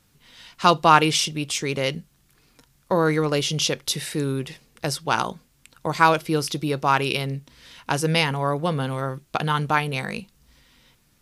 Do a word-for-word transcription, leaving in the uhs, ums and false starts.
how bodies should be treated, or your relationship to food as well, or how it feels to be a body in as a man or a woman or a non-binary.